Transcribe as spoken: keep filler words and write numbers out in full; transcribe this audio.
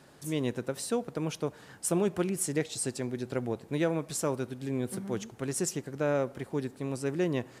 изменит это все, потому что самой полиции легче с этим будет работать. Но я вам описал вот эту длинную цепочку. Полицейский, когда приходит к нему заявление,